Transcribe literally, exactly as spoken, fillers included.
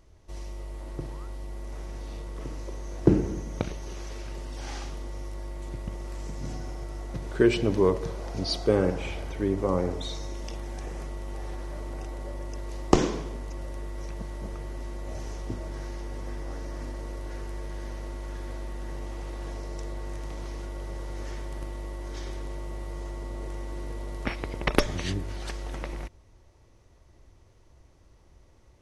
Krishna book in Spanish, three volumes.